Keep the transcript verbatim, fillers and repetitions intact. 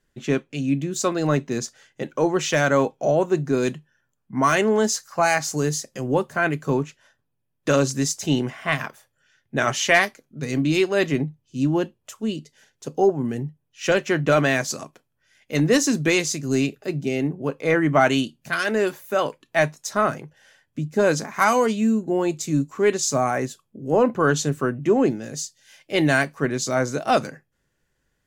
and you do something like this and overshadow all the good, mindless, classless, and what kind of coach does this team have? Now, Shaq, the N B A legend, he would tweet to Olbermann, shut your dumb ass up. And this is basically, again, what everybody kind of felt at the time. Because how are you going to criticize one person for doing this and not criticize the other?